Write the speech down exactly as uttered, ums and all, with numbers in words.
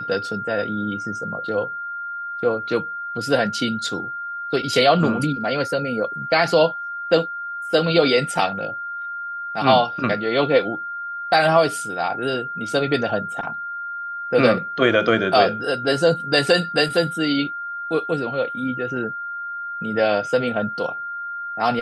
的存在的意义是什么，就就就不是很清楚。所以以前要努力嘛，嗯、因为生命有你刚才说生生命又延长了，然后感觉又可以无，嗯嗯、当然他会死啦，就是你生命变得很长，对不对？嗯、对的，对的，对的。呃，人生人生人生之一，为为什么会有意义？就是你的生命很短，然后你